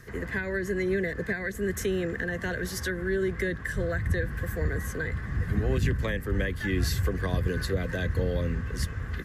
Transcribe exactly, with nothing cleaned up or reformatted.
The power is in the unit, the power is in the team, and I thought it was just a really good collective performance tonight. And what was your plan for Meg Hughes from Providence, who had that goal and is